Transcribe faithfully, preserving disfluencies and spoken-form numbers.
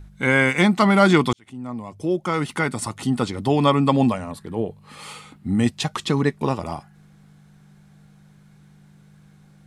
えー、エンタメラジオとして気になるのは公開を控えた作品たちがどうなるんだ問題なんですけど、めちゃくちゃ売れっ子だから